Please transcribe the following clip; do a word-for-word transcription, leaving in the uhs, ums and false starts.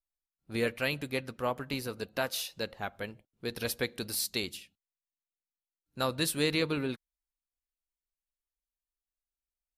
We are trying to get the properties of the touch that happened with respect to the stage. Now this variable will